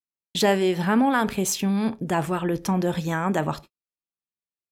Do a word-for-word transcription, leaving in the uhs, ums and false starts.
j'avais vraiment l'impression d'avoir le temps de rien, d'avoir